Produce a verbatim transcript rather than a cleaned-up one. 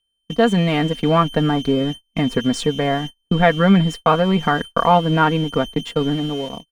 "A dozen Nans if you want them, my dear," answered Mister Bear, who had room in his fatherly heart for all the naughty, neglected children in the world.